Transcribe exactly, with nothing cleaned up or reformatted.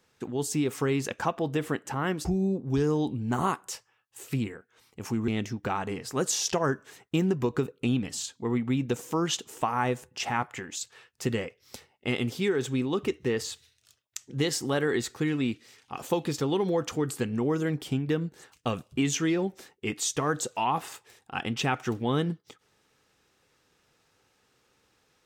we'll see a phrase a couple different times. Who will not fear if we read who God is? Let's start in the book of Amos, where we read the first five chapters today. And here, as we look at this, this letter is clearly uh, focused a little more towards the northern kingdom of Israel. It starts off uh, in chapter one